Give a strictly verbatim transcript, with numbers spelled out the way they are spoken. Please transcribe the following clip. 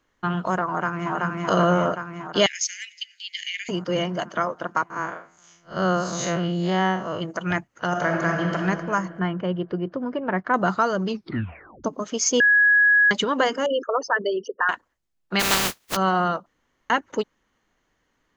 orang-orang yang orangnya uh, orangnya ya saya mungkin di daerah gitu ya nggak terlalu terpapar uh, ya internet uh, tren-tren internet lah. Nah yang kayak gitu-gitu mungkin mereka bakal lebih toko fisik. Nah cuma balik lagi kalau seandainya kita memang uh, punya